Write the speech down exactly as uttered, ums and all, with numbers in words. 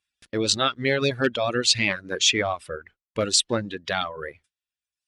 It was not merely her daughter's hand that she offered, but a splendid dowry.